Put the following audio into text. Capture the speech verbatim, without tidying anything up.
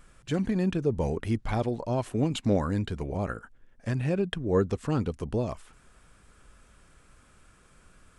Jumping into the boat, he paddled off once more into the water and headed toward the front of the bluff.